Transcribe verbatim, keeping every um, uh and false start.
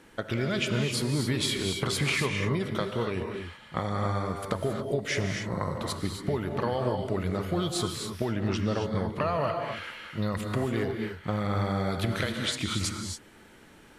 Так или иначе, имеется в виду весь просвещенный мир, который а, в таком общем, а, так сказать, поле, правовом поле находится, в поле международного права, в поле а, демократических институтов.